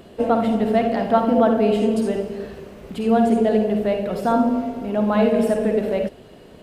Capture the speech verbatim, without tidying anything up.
Function defect, I'm talking about patients with G one signaling defect or some you know mild receptor defects.